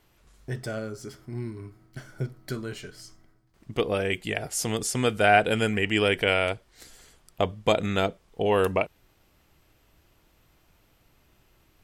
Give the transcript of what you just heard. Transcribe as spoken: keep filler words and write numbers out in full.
It does. Mm. Delicious. But like, yeah, some of some of that, and then maybe like a a button up or a button.